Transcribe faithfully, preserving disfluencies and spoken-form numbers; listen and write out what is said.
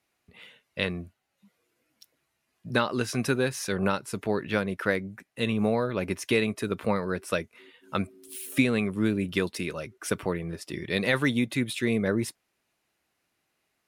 and not listen to this or not support Johnny Craig anymore. Like, it's getting to the point where it's like, I'm feeling really guilty, like, supporting this dude. And every YouTube stream, every